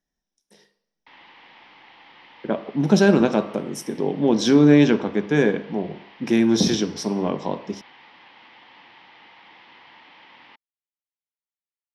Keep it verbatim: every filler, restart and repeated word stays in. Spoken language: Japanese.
だから昔ああいうのなかったんですけど、もうじゅうねん以上かけてもうゲーム市場そのものが変わってきて。